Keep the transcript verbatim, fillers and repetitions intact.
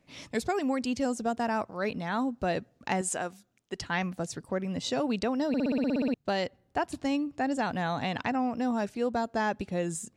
There's probably more details about that out right now, but as of the time of us recording the show, we don't know. But that's a thing that is out now, and I don't know how I feel about that because